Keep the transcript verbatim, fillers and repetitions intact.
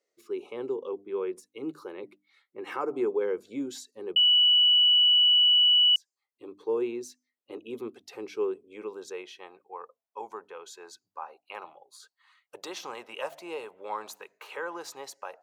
handle opioids in clinic, and how to be aware of use and employees, and even potential utilization or overdoses by animals. Additionally, the F D A warns that carelessness by